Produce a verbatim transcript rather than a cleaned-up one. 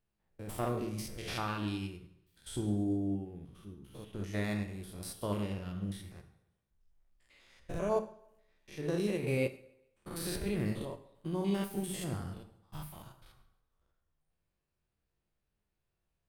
farò degli speciali su, su sottogeneri, sulla storia della musica. Però c'è da dire che questo esperimento non mi ha funzionato affatto.